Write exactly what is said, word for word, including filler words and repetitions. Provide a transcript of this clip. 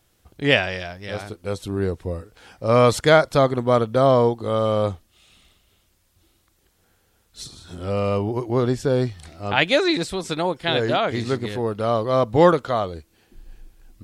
Yeah, yeah, yeah. That's the, that's the real part. Uh, Scott talking about a dog. Uh, uh, what, what did he say? Uh, I guess he just wants to know what kind yeah, of dog he, he's looking get. for a dog. Uh, Border Collie.